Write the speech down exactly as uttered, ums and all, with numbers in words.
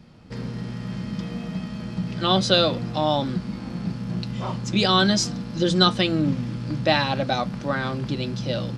And also, um, to be honest, there's nothing bad about Brown getting killed.